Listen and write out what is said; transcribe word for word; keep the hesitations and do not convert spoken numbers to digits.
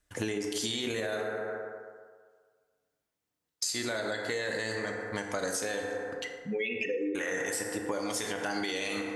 Lesquila. Sí, la verdad que eh, me, me parece muy increíble ese tipo de música también.